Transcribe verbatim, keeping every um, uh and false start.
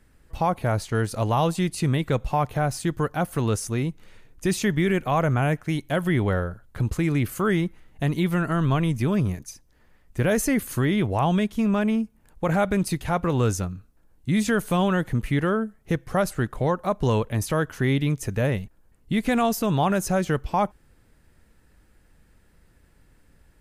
Podcasters allows you to make a podcast super effortlessly, distribute it automatically everywhere, completely free, and even earn money doing it. Did I say free while making money? What happened to capitalism? Use your phone or computer, hit press record, upload, and start creating today. You can also monetize your podcast.